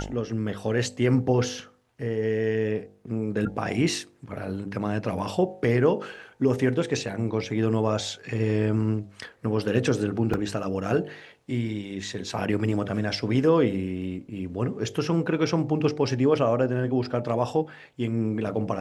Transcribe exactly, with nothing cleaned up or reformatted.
los mejores tiempos eh, del país para el tema de trabajo, pero lo cierto es que se han conseguido nuevas, eh, nuevos derechos desde el punto de vista laboral y el salario mínimo también ha subido y, y bueno, estos son, creo que son puntos positivos a la hora de tener que buscar trabajo y en la comparación